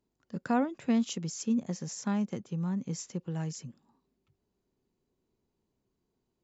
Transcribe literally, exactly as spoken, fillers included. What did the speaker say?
The current trend should be seen as a sign that demand is stabilizing.